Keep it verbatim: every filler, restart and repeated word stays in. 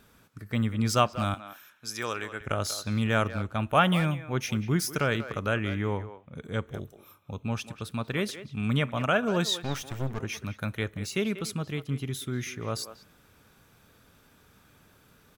как они внезапно сделали как раз миллиардную компанию очень быстро и продали ее Apple. Вот можете посмотреть. Мне понравилось. Можете выборочно конкретные серии посмотреть, интересующие вас.